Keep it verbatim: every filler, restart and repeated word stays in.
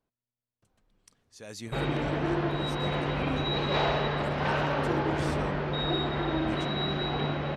So as you heard,